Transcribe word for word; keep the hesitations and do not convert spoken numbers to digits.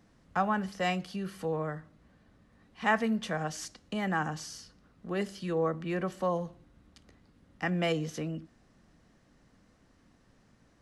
I want to thank you for having trust in us with your beautiful, amazing